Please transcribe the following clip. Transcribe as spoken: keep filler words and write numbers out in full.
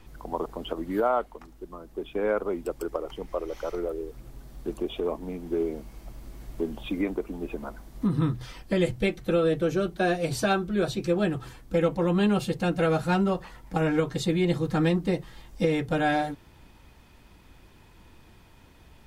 como responsabilidad con el tema del P C R y la preparación para la carrera de, de T C dos mil de, del siguiente fin de semana. Uh-huh. El espectro de Toyota es amplio, así que bueno, pero por lo menos están trabajando para lo que se viene justamente eh, para